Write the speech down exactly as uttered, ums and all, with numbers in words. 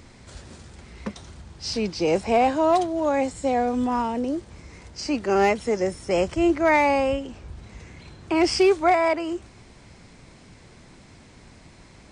She just had her award ceremony. She going to the second grade. And she ready.